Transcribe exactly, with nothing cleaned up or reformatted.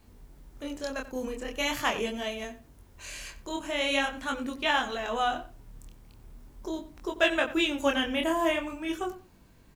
มึงเจอแบบกูมึงจะแก้ไขยังไงอะกูพยายามทำทุกอย่างแล้วอะกูกูเป็นแบบผู้หญิงคนนั้นไม่ได้อะมึงไม่เข้า